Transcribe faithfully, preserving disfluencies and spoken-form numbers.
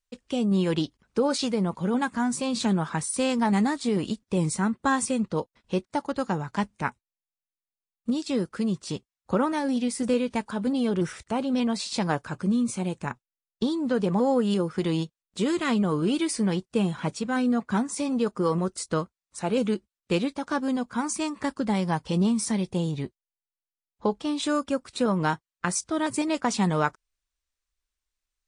県により、同市でのコロナ感染者の発生が ななじゅういってんさんパーセント 減ったことが分かった。にじゅうくにち、コロナウイルスデルタ株によるふたりめの死者が確認された。インドで猛威を振るい、従来のウイルスの いってんはちばいの感染力を持つとされるデルタ株の感染拡大が懸念されている。保健省局長がアストラゼネカ社のワク